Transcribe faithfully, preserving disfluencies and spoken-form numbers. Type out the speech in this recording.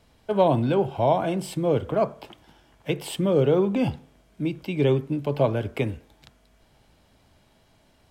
Det er vanlig å ha en smørklatt, et smørauge, midt i grauten på tallerken.